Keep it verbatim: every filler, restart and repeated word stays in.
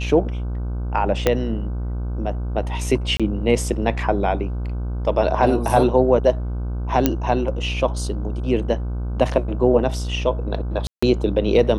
الشغل علشان ما ما تحسدش الناس الناجحة اللي عليك. طب ايوه هل هل بالظبط. هو ده هل هل الشخص المدير ده دخل جوه نفس الشخص نفسية البني آدم